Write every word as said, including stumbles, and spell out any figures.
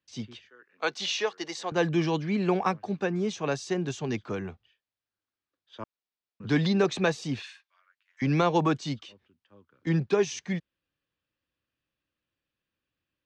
classique. Un t-shirt et des sandales d'aujourd'hui l'ont accompagné sur la scène de son école. De l'inox massif, une main robotique, une toge sculptée.